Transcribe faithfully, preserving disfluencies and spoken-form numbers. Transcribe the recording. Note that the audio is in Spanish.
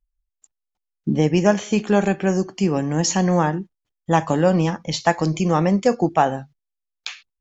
Debido al ciclo reproductivo no es anual, la colonia está continuamente ocupada.